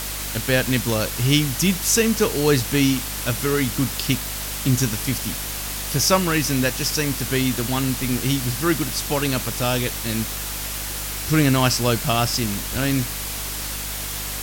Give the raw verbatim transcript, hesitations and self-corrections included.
about Nibbler, he did seem to always be a very good kick into the fifty. For some reason, that just seemed to be the one thing. He was very good at spotting up a target and putting a nice low pass in. I mean,